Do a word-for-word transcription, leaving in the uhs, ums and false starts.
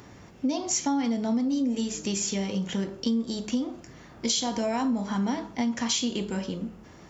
Names found in the nominee list this year include Ying E Ding, Isadhora Mohamed and Khalil Ibrahim.